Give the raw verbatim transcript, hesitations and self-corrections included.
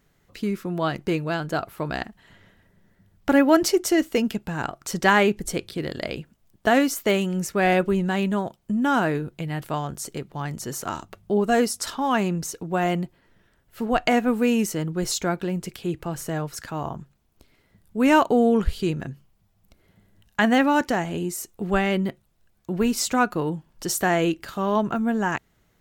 you from being wound up from it. But I wanted to think about today particularly those things where we may not know in advance it winds us up, or those times when, for whatever reason, we're struggling to keep ourselves calm. We are all human. And there are days when we struggle to stay calm and relaxed